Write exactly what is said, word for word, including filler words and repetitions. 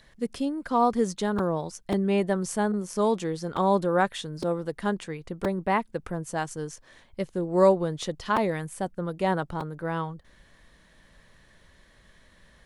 The king called his generals and made them send the soldiers in all directions over the country to bring back the princesses, if the whirlwind should tire and set them again upon the ground.